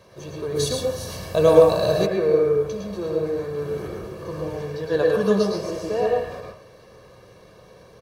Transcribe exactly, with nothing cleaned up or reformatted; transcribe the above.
de collection. Alors, avec euh, toute euh, comment on dirait, la prudence nécessaire,